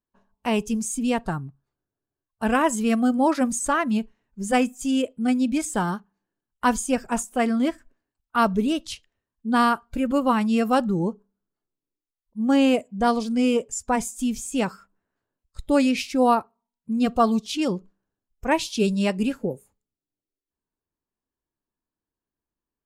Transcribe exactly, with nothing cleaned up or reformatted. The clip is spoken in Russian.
этим светом. Разве мы можем сами взойти на небеса, а всех остальных обречь на пребывание в аду? Мы должны спасти всех, кто еще не получил прощения грехов.